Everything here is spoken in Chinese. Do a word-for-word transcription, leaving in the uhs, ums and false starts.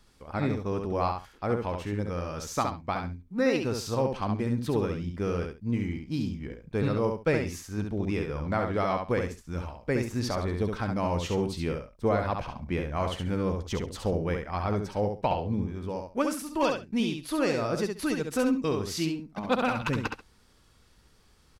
他可能喝多啦，他就跑去那个上班。那个时候旁边坐了一个女议员，对，叫做贝斯布列的，我们待会就叫她贝斯好。贝斯小姐就看到丘吉尔坐在她旁边，然后全身都有酒臭味啊，她就超暴怒，就说：“温斯顿，你醉了，而且醉得真恶心啊！”